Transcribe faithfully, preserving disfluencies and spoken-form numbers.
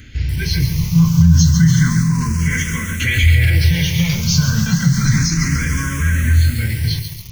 This is it's a free show called Cash Car. Cash Car. Cash Car. Sorry.